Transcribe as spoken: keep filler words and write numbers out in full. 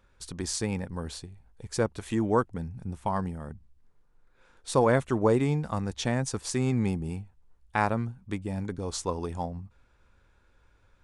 to be seen at Mercy, except a few workmen in the farmyard. So after waiting on the chance of seeing Mimi, Adam began to go slowly home.